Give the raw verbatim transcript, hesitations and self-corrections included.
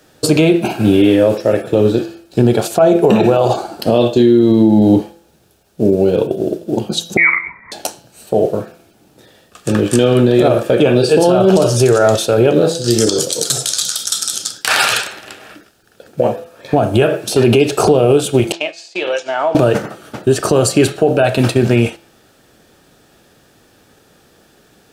The gate? Yeah, I'll try to close it. You gonna make a fight or a will? I'll do will. It's four. And there's no negative oh, effect yeah, on this it's one. It's uh, plus zero, so yep. Plus zero. One. One, yep. So the gate's closed. We can't seal it now, but this close. He is pulled back into the